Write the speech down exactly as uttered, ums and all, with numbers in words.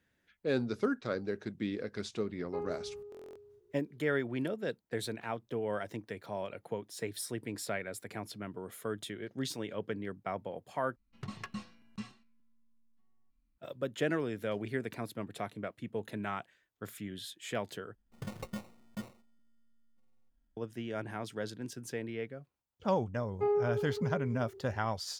And the third time, there could be a custodial arrest. And Gary, we know that there's an outdoor, I think they call it a, quote, safe sleeping site, as the council member referred to. It recently opened near Balboa Park. Uh, but generally, though, we hear the council member talking about people cannot refuse shelter. All of the unhoused residents in San Diego? Oh, no. Uh, there's not enough to house